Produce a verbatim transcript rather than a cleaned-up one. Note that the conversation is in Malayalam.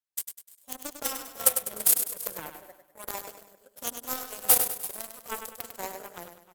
ഹിന്ദുത്വ ജനകീയപ്പെട്ടതാണ്. കൂടാതെ